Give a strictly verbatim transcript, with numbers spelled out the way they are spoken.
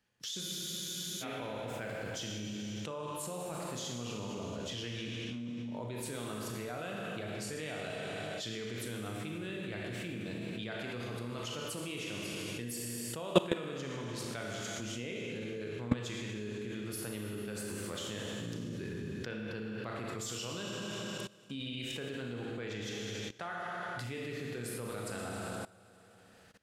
Wszystko o ofertę, czyli to, co faktycznie możemy oglądać. Jeżeli obiecują nam seriale, jakie seriale? Jeżeli obiecują nam filmy, jakie filmy? I jakie dochodzą na przykład co miesiąc. Więc to dopiero będziemy mogli sprawdzić później, w momencie, kiedy, kiedy dostaniemy do testów właśnie ten, ten pakiet rozszerzony. I wtedy będę mógł powiedzieć, tak, dwie dychy to jest dobra cena.